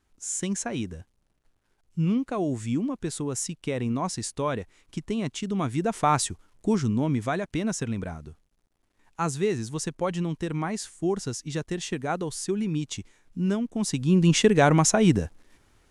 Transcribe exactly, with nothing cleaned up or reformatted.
sem saída. Nunca ouvi uma pessoa sequer em nossa história que tenha tido uma vida fácil, cujo nome vale a pena ser lembrado. Às vezes você pode não ter mais forças e já ter chegado ao seu limite, não conseguindo enxergar uma saída.